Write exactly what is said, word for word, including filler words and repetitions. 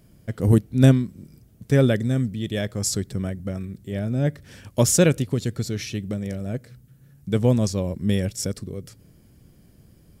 hogy nem, tényleg nem bírják azt, hogy tömegben élnek. Azt szeretik, hogyha közösségben élnek, de van az a mérce, tudod.